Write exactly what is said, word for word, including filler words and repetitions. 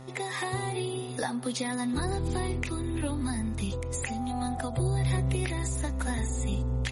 Ke hari, lampu jalan malam vibe pun romantik. Senyuman kau buat hati rasa klasik.